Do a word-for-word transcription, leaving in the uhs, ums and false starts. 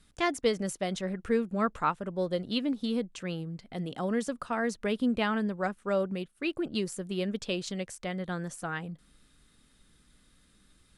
Tad's business venture had proved more profitable than even he had dreamed, and the owners of cars breaking down in the rough road made frequent use of the invitation extended on the sign.